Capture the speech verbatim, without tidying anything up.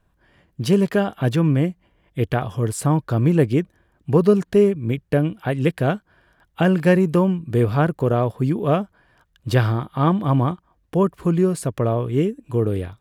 ᱡᱮᱞᱮᱠᱟ ᱟᱸᱡᱚᱢ ᱢᱮ, ᱮᱴᱟᱜ ᱦᱚᱲ ᱥᱟᱣ ᱠᱟᱹᱢᱤ ᱞᱟᱹᱜᱤᱫ ᱵᱚᱫᱚᱞᱛᱮ ᱢᱤᱫᱴᱟᱝ ᱟᱡᱞᱮᱠᱟ ᱟᱞᱜᱚᱨᱤᱫᱚᱢ ᱵᱮᱣᱦᱟᱨ ᱠᱚᱨᱟᱣ ᱦᱩᱭᱩᱜᱼᱟ ᱡᱟᱦᱟ ᱟᱢ ᱟᱢᱟᱜ ᱯᱳᱨᱴᱯᱷᱳᱞᱤᱣ ᱥᱟᱯᱲᱟᱣ ᱮ ᱜᱚᱲᱚᱭᱟ ᱾